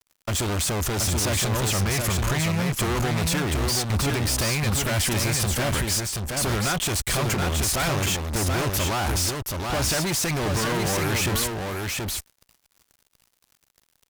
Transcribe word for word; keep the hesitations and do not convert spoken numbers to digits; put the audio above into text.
Modular sofas and sectionals are made from premium, durable materials, including stain and scratch-resistant fabrics, so they're not just comfortable and stylish, they're built to last. Plus, every single Burrow order ships